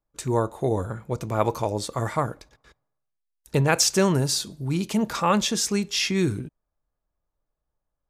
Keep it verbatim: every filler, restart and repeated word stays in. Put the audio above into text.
to our core, what the Bible calls our heart. In that stillness, we can consciously choose